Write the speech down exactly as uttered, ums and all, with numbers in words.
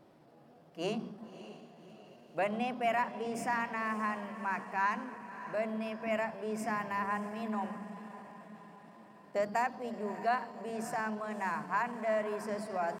Ki benih perak bisa nahan makan, benih perak bisa nahan minum, tetapi juga bisa menahan dari sesuatu